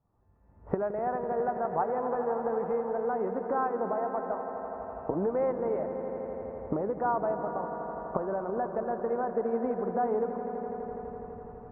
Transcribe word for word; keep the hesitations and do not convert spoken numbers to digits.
சில நேரங்களில் அந்த பயங்கள் இருந்த விஷயங்கள்லாம் எதுக்காக இது பயப்பட்டோம்? ஒன்றுமே இல்லையே, நம்ம எதுக்காக பயப்பட்டோம்? இப்போ இதில் நல்லா தெல்ல தெளிவாக தெரியுது, இப்படி தான் இருக்கும்.